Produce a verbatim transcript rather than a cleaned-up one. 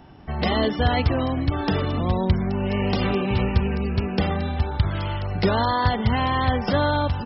As I go my own way, God has a